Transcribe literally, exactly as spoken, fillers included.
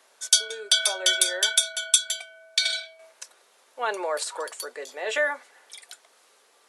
blue color here. One more squirt for good measure.